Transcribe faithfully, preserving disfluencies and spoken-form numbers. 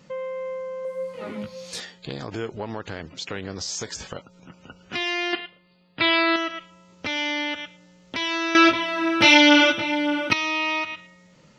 Okay, I'll do it one more time, starting on the sixth fret.